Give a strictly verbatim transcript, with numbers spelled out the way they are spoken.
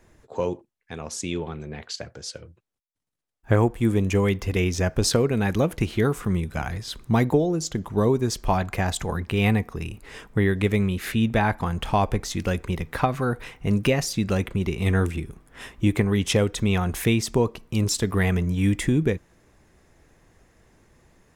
quote, and I'll see you on the next episode. I hope you've enjoyed today's episode, and I'd love to hear from you guys. My goal is to grow this podcast organically, where you're giving me feedback on topics you'd like me to cover and guests you'd like me to interview. You can reach out to me on Facebook, Instagram, and YouTube at